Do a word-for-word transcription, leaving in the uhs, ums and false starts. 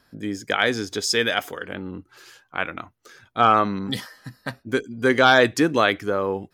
these guys is just say the F word. And I don't know. Um, the, the guy I did like though,